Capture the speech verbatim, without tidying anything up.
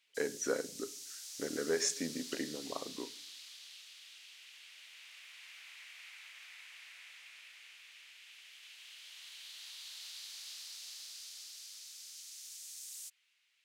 e Zed nelle vesti di primo mago.